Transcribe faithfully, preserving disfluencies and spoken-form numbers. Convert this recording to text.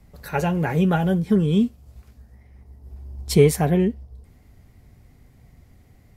가장 나이 많은 형이 제사를